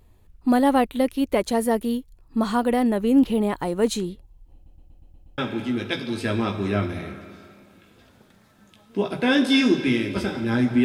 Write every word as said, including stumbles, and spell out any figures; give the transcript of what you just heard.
मला वाटलं की त्याच्या जागी महागड्या नवीन घेण्याऐवजी